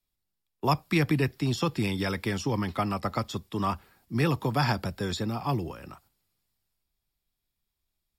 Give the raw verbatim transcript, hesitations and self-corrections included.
Lappia pidettiin sotien jälkeen Suomen kannalta katsottuna melko vähäpätöisenä alueena.